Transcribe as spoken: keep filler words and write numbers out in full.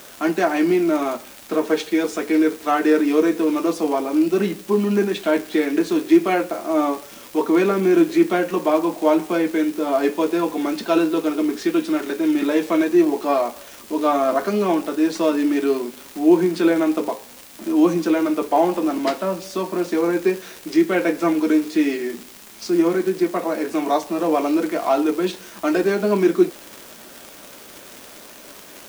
అంటే I mean first year second year third year ఎవరైతే ఉన్నారో సో వాళ్ళందరూ ఇప్పటి నుండి స్టార్ట్ చేయండి. సో జీపాట్ ఒకవేళ మీరు జీపాట్లో బాగా క్వాలిఫై అయిపోయిన అయిపోతే ఒక మంచి కాలేజ్లో కనుక మీకు సీట్ వచ్చినట్లయితే మీ లైఫ్ అనేది ఒక ఒక రకంగా ఉంటుంది. సో అది మీరు ఊహించలేనంత బా ఊహించలేనంత బాగుంటుంది అనమాట. సో ఫ్రెండ్స్ ఎవరైతే జీపాట్ ఎగ్జామ్ గురించి సో ఎవరైతే జీపాట్ ఎగ్జామ్ రాస్తున్నారో వాళ్ళందరికీ ఆల్ ది బెస్ట్. అండ్ అదేవిధంగా మీరు